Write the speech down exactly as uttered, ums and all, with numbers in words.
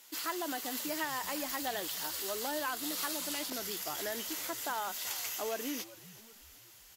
الحله ما كان فيها اي حاجه لازقه، والله العظيم الحله طلعت نظيفه. انا نسيت حتى اوريلكم.